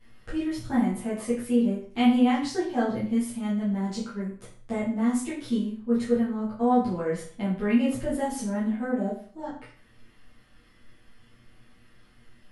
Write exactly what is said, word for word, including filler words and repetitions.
Peter's plans had succeeded, and he actually held in his hand the magic root, that master key which would unlock all doors and bring its possessor unheard of luck.